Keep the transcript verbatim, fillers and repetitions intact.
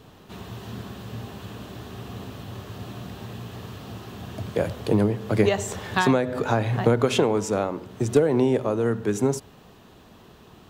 Yeah, can you hear me? Okay. Yes. Hi. So my, hi. Hi. My question was, um, is there any other business